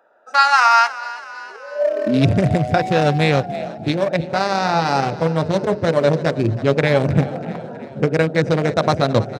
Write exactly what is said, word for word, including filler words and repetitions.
Y tacho, Dios mío, Dios está con nosotros, pero lejos de aquí, yo creo. Yo creo que eso es lo que está pasando.